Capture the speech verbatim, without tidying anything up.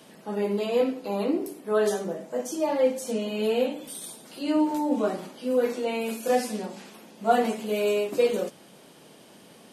હવે name and roll number. પછી આવે છે ક્યુ વન. ક્યુ એટલે પ્રશ્ન, વન એટલે પેલો.